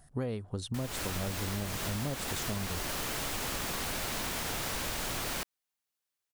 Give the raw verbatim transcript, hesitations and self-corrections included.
Ray was much the larger man and much the stronger.